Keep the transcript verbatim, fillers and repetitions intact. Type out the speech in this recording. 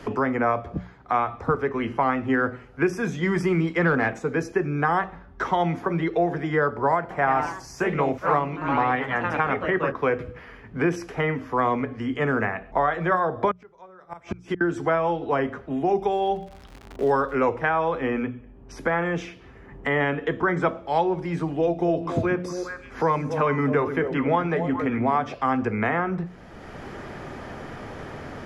bring it up uh, perfectly fine here. This is using the internet, so this did not come from the over-the-air broadcast signal from my antenna paperclip. This came from the internet. All right, and there are a bunch of other options here as well, like local or local in Spanish. And it brings up all of these local clips from Telemundo fifty-one that you can watch on demand.